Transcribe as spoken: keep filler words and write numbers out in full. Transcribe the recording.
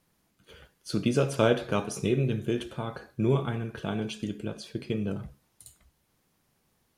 Zu dieser Zeit gab es neben dem Wildpark nur einen kleinen Spielplatz für Kinder.